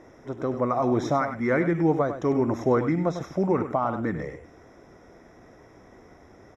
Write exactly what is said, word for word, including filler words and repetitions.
Tatau bala au e sa i ai le lua vai tolu na foi lima se fulu le pale mene.